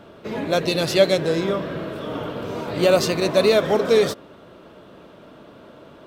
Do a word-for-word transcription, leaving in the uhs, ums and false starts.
la tenacidad que han tenido, y a la Secretaría de Deportes